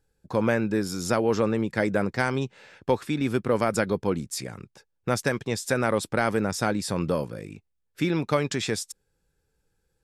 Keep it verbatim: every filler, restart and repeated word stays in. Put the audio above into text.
komendy z założonymi kajdankami, po chwili wyprowadza go policjant. Następnie scena rozprawy na sali sądowej. Film kończy się z